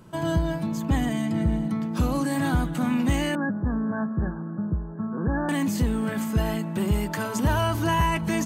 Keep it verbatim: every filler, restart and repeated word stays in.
Holding up a mirror to myself, learning to reflect, because love like this